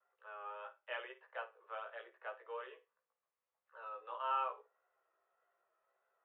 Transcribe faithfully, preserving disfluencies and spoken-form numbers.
uh, elite, v elite kategórii. Uh, no a